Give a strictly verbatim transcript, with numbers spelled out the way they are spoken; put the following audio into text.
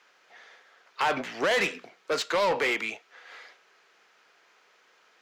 I'm ready. Let's go, baby.